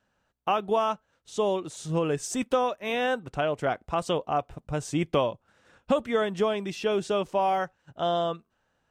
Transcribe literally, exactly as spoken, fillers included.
Agua, Sol, Solecito, and the title track, Paso a Pasito. Hope you're enjoying the show so far. Um,